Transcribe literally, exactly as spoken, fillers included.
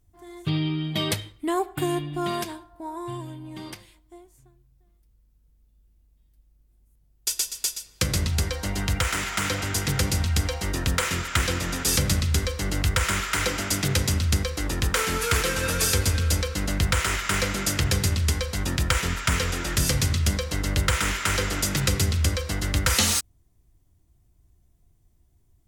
No good, but I want you.